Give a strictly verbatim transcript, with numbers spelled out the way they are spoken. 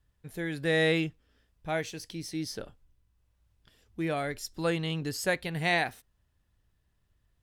Thursday, Parshas Ki Sisa. We are explaining the second half